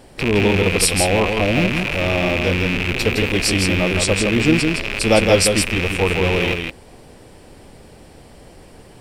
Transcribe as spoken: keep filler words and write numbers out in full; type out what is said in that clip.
to a little bit of a smaller home uh, than, than you're typically seeing in other subdivisions. So that does speak to the affordability.